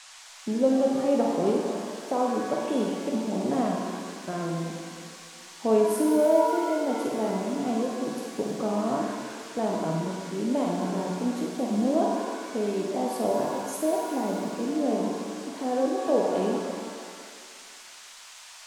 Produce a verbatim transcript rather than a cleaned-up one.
luôn luôn thay đổi cho dù bất kỳ tình huống nào. À, hồi xưa ấy, nên là chị làm những ngày thì chị cũng có làm ở một cái mảng là công chức nhà nước, thì đa số các sếp là những cái người khá lớn tuổi.